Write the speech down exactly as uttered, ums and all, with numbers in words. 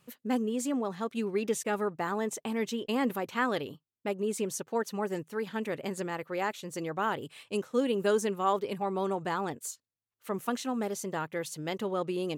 Magnesium will help you rediscover balance, energy, and vitality. Magnesium supports more than three hundred enzymatic reactions in your body, including those involved in hormonal balance. From functional medicine doctors to mental well-being and